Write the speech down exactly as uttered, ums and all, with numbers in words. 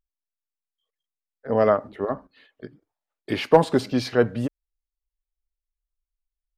Et voilà, tu vois. Et, et je pense que ce qui serait bien,